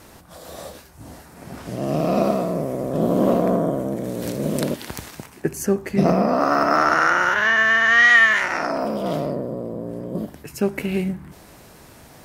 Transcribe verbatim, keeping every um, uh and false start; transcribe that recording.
It's okay. It's okay.